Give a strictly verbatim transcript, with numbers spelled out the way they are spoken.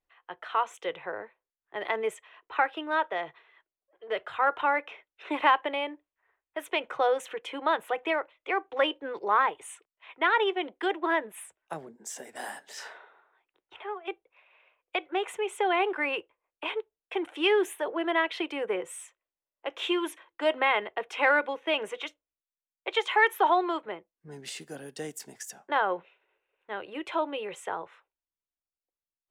accosted her. And, and this parking lot, the the car park it happened in, it's been closed for two months. Like, they're, they're blatant lies. Not even good ones. I wouldn't say that. You know, it it makes me so angry and confused that women actually do this. Accuse good men of terrible things. It just, it just hurts the whole movement. Maybe she got her dates mixed up. No. No, you told me yourself.